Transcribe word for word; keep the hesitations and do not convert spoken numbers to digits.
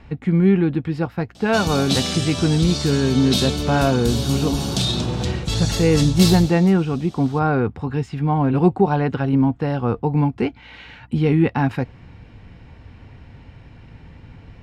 Le cumul de plusieurs facteurs, la crise économique ne date pas d'aujourd'hui. Ça fait une dizaine d'années aujourd'hui qu'on voit progressivement le recours à l'aide alimentaire augmenter. Il y a eu un facteur